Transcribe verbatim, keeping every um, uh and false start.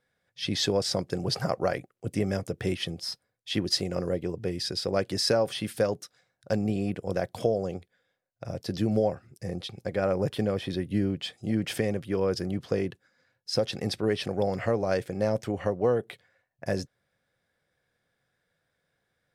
she saw something was not right with the amount of patients she was seeing on a regular basis. So like yourself, she felt a need or that calling uh, to do more. And I got to let you know, she's a huge, huge fan of yours, and you played such an inspirational role in her life. And now through her work as